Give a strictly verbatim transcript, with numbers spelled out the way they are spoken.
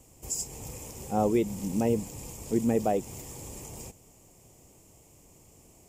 uh, with my with my bike.